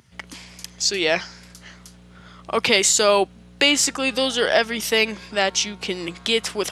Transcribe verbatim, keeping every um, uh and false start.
So yeah. Okay, so basically those are everything that you can get with